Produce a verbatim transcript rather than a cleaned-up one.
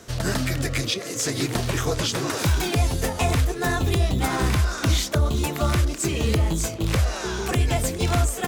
Когда кончается его приход и ждут. Лето это на время, и чтоб его не терять, прыгать в него сразу.